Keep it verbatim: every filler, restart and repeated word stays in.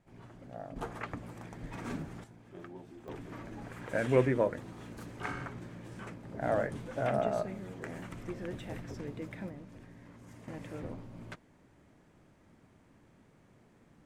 Um, And we'll be voting. And we'll be voting. All right. Uh, Just so you're aware, these are the checks, so they did come in in a total